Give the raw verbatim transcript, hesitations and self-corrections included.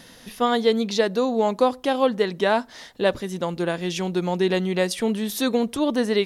Enfin, Yannick Jadot ou encore Carole Delga. La présidente de la région demandait l'annulation du second tour des élections.